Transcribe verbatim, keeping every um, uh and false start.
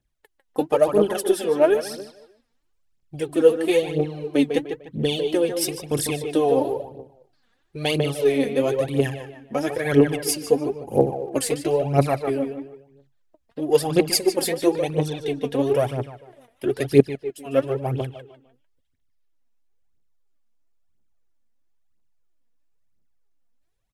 Comparado con el resto de celulares, yo creo que un veinte o veinticinco por ciento menos de, de batería. Vas a cargarlo un veinticinco por ciento más rápido. O sea, un veinticinco por ciento menos del tiempo te va a durar de lo que tiene el celular normal.